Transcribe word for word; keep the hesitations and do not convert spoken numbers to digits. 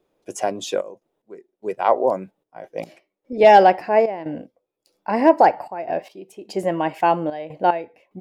potential with, without one, I think. Yeah, like I um I have like quite a few teachers in my family. Like